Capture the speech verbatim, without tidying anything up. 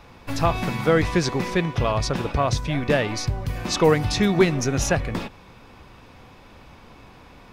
Tough and very physical Finn class over the past few days, scoring two wins in a second.